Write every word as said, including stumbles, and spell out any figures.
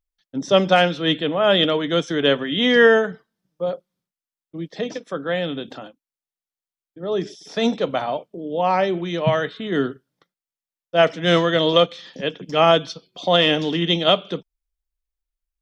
And sometimes we can, well, you know, we go through it every year, but we take it for granted at times. We really think about why we are here. This afternoon, we're going to look at God's plan leading up to